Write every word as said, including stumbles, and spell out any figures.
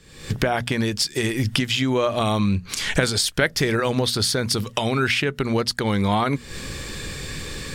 back, and it's it gives you a um, as a spectator almost a sense of ownership in what's going on.